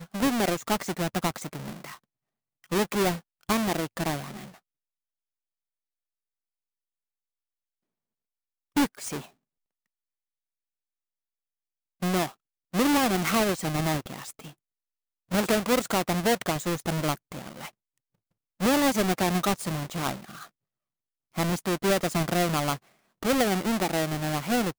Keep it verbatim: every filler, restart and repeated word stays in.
Ymmärrys kaksituhattakaksikymmentä. Lukija Anna-Riikka Rajanen. Yksi. No, millainen Harrison on oikeasti? Melkein purskautan vodkan suustani lattialle. Mieleisemme käymme katsomaan Chinaa. Hän istuu työtason reunalla, pullojen ympäröimänä ja heiluttaa